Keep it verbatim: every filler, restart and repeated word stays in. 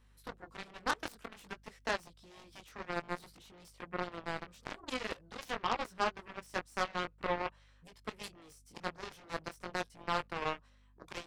вступу України в НАТО, зокрема щодо тих тез, які я чула на зустрічі міністрів оборони на Рамштайні, дуже мало згадувалося б саме про відповідність і наближення до стандартів НАТО України.